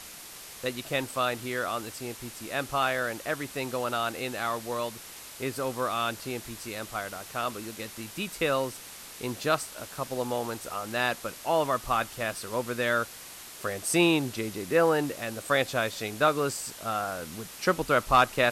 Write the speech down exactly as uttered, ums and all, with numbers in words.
that you can find here on the T M P T Empire, and everything going on in our world is over on T M P T empire dot com, but you'll get the details in just a couple of moments on that. But all of our podcasts are over there. Francine, J J Dillon, and the franchise Shane Douglas uh, with Triple Threat Podcast.